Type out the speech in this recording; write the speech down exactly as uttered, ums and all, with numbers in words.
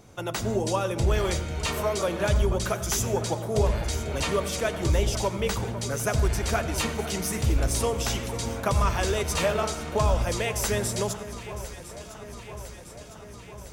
Anapua wale mwewe franga indaji wakati sua kwa kuwa najua mshikaji unaishi kwa miko na zako itikadi zipo kimziki na so mshiko kama highlight hela kwao hai make sense no